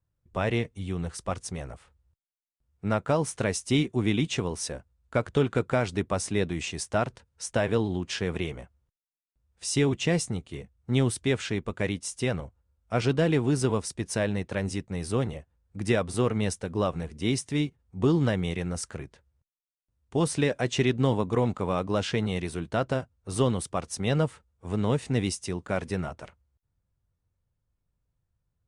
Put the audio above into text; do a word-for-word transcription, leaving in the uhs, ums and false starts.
паре юных спортсменов. Накал страстей увеличивался, как только каждый последующий старт ставил лучшее время. Все участники, не успевшие покорить стену, ожидали вызова в специальной транзитной зоне, где обзор места главных действий был намеренно скрыт. После очередного громкого оглашения результата зону спортсменов вновь навестил координатор.